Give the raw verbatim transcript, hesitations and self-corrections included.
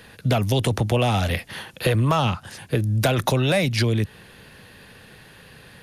dal voto popolare, eh, ma eh, dal collegio elettorale